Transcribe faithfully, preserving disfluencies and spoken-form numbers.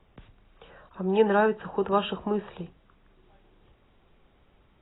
А мне нравится ход ваших мыслей.